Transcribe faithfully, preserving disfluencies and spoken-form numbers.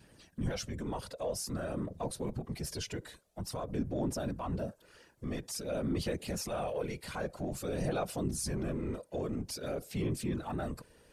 ein Hörspiel gemacht aus einem Augsburger Puppenkiste-Stück, und zwar Bilbo und seine Bande, mit äh, Michael Kessler, Olli Kalkofe, Hella von Sinnen und äh, vielen, vielen anderen.